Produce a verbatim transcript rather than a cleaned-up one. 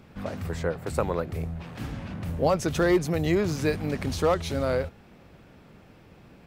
Like for sure, for someone like me. Once a tradesman uses it in the construction, I,